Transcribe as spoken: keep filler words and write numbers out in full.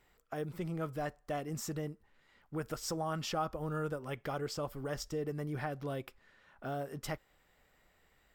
I'm thinking of that that incident with the salon shop owner that like got herself arrested, and then you had like uh, a tech